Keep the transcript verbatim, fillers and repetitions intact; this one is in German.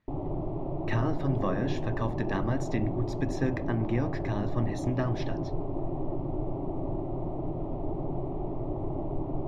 Karl von Woyrsch verkaufte damals den Gutsbezirk an Georg Karl von Hessen-Darmstadt.